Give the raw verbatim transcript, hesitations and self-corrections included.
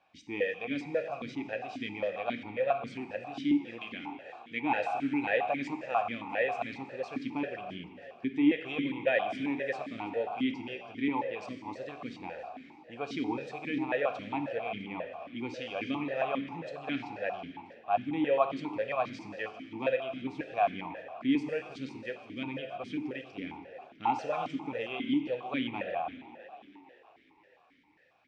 이시되 내가 생각한 것이 반드시 되며 내가 경명한 것을 반드시 이루리라. 내가 아수르를 나의 땅에서 파하며 나의 산에서 그것을 짓밟으리니 그때에 그의 무리가 이스라엘에게서 떠나고 그의 짐이 그들의 어깨에서 벗어질 것이다. 이것이 온 세계를 향하여 정한 경영이며 이것이 열방을 향하여 평천이라 하신다니 만군의 여호와께서 경영하셨은즉 누가 능히 그것을 패하며 그의 손을 펴셨은즉 누가 능히 그것을 돌이키랴. 아스 왕이 죽던 해에 이 경고가 임하니라.